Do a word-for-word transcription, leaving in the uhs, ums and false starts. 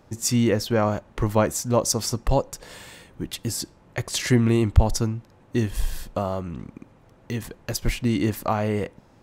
as well provides lots of support, which is extremely important if um if especially if I